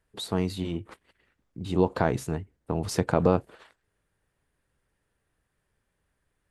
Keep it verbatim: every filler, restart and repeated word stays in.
opções de, de locais, né? Então você acaba